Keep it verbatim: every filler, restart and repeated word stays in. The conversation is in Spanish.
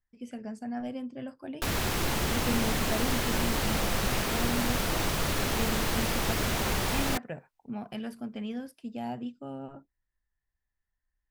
que se alcanzan a ver entre los colegios, porque universitarios en la prueba, como en los contenidos que ya dijo